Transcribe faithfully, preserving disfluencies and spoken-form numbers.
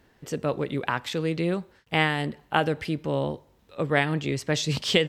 It's about what you actually do. And other people around you, especially kids,